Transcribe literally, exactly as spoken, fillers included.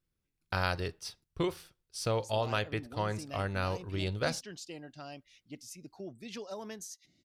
Add it. Poof. So all my Bitcoins are now reinvested. Eastern Standard Time. You get to see the cool visual elements.